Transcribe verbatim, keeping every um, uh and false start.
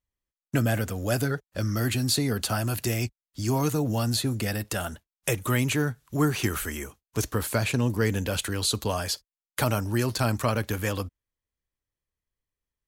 No matter the weather, emergency, or time of day, you're the ones who get it done. At Grainger, we're here for you with professional-grade industrial supplies. Count on real-time product availability.